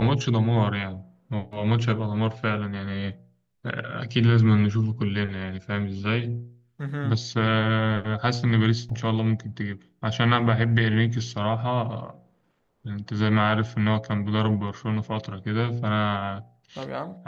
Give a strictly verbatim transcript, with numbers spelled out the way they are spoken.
ماتش دمار يعني. هو ماتش هيبقى دمار فعلا يعني. آه، أكيد لازم نشوفه كلنا يعني، فاهم إزاي؟ مهم. بس آه، حاسس إن باريس إن شاء الله ممكن تجيب، عشان أنا بحب إنريكي الصراحة. آه، أنت زي ما عارف إن هو كان بيدرب برشلونة فترة كده، فأنا طب يا عم.